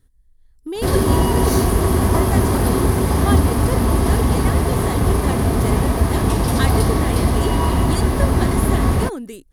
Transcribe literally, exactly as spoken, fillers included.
మీకు మా ఇద్దరు ఎలాంటి సైబర్ దాడులు జరగకుండా అడ్డుకున్నాయంటే ఎంతో మనశ్శాంతిగా ఉంది.